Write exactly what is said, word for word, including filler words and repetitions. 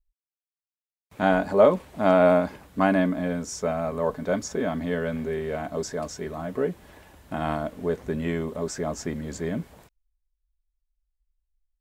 Uh, hello, uh, my name is uh, Lorcan Dempsey. I'm here in the uh, O C L C library uh, with the new O C L C museum.